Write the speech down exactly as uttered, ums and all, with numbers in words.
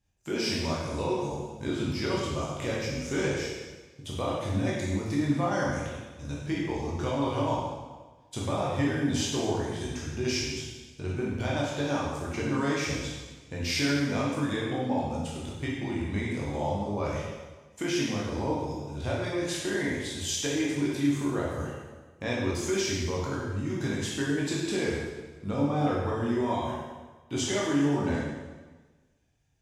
Fishing like a local isn't just about catching fish. It's about connecting with the environment and the people who call it home. It's about hearing the stories and traditions that have been passed down for generations and sharing unforgettable moments with the people you meet along the way. Fishing like a local is having an experience that stays with you forever. And with Fishing Booker, you can experience it too, no matter where you are. Discover your name.